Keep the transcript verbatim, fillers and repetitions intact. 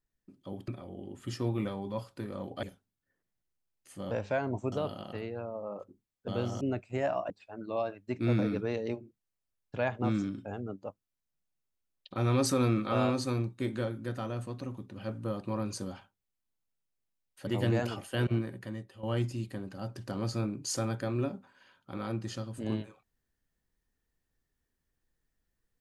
او او في شغل او ضغط او اي. ف هي فعلا المفروض لا هي تبرز ف انك هي قاعد فاهم اللي هو تديك طاقه ايجابيه امم ايه وتريح نفسك امم فاهم من الضغط. انا مثلا انا ف مثلا ك- جا- جت عليا فتره كنت بحب اتمرن سباحه. فدي او كانت جامد حرفيا، والله. كانت هوايتي. كانت قعدت بتاع مثلا سنه كامله انا عندي شغف كل امم يوم.